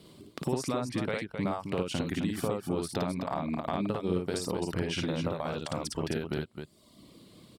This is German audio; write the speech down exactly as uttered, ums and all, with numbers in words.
Russland direkt nach Deutschland geliefert, wo es dann an andere westeuropäische Länder weiter transportiert wird.